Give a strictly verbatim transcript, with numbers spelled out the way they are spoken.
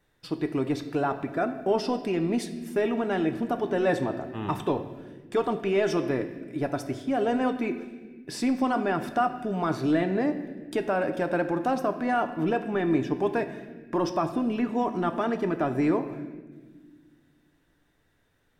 ότι οι εκλογές κλάπηκαν, όσο ότι εμείς θέλουμε να ελεγχθούν τα αποτελέσματα. Mm. Αυτό. Και όταν πιέζονται για τα στοιχεία, λένε ότι σύμφωνα με αυτά που μας λένε και τα, και τα ρεπορτάζ τα οποία βλέπουμε εμείς. Οπότε προσπαθούν λίγο να πάνε και με τα δύο.